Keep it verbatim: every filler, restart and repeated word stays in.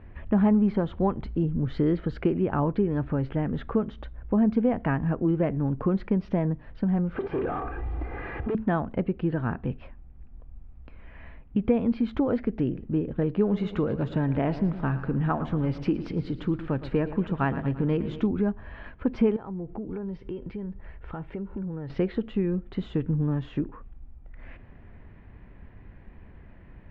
når han viser os rundt i museets forskellige afdelinger for islamisk kunst, hvor han til hver gang har udvalgt nogle kunstgenstande, som han vil fortælle om. Mit navn er Birgitte Rahbek. I dagens historiske del vil religionshistoriker Søren Lassen fra Københavns Universitets Institut for Tværkulturelle og Regionale Studier fortælle om mogulernes Indien fra femten seksogtyve til sytten hundrede og syv.